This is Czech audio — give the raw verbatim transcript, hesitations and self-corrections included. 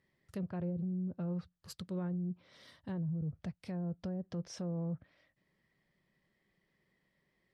v tom kariérním postupování nahoru. Tak to je to, co